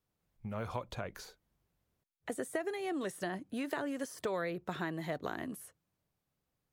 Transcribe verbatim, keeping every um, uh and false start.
No hot takes. As a seven a m listener, you value the story behind the headlines.